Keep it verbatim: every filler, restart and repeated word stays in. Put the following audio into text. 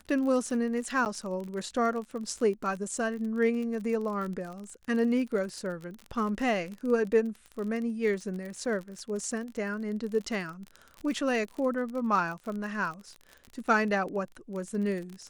Captain Wilson and his household were startled from sleep by the sudden ringing of the alarm bells, and a negro servant, Pompey, who had been for many years in their service, was sent down into the town, which lay a quarter of a mile from the house, to find out what was the news.